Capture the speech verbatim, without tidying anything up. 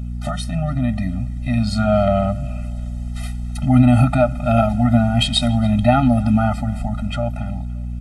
First thing we're going to do is uh, we're going to hook up, uh, we're going to, I should say, we're going to download the Maya forty-four control panel.